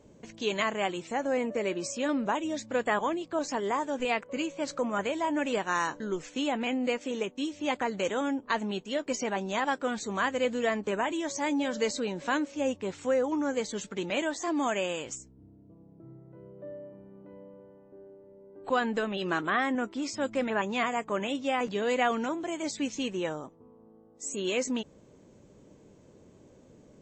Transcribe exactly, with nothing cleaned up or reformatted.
quien ha realizado en televisión varios protagónicos al lado de actrices como Adela Noriega, Lucía Méndez y Leticia Calderón, admitió que se bañaba con su madre durante varios años de su infancia y que fue uno de sus primeros amores. Cuando mi mamá no quiso que me bañara con ella, yo era un hombre de suicidio. Si es mi